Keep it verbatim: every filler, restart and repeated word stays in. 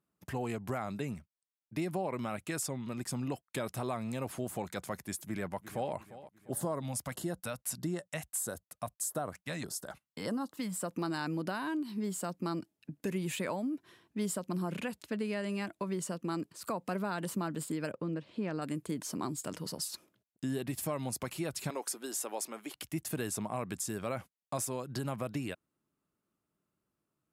employer branding. Det är varumärke som liksom lockar talanger och får folk att faktiskt vilja vara kvar. Och förmånspaketet, det är ett sätt att stärka just det. Genom att visa att man är modern, visa att man bryr sig om, visa att man har rätt värderingar och visa att man skapar värde som arbetsgivare under hela din tid som anställd hos oss. I ditt förmånspaket kan du också visa vad som är viktigt för dig som arbetsgivare. Alltså dina värderingar.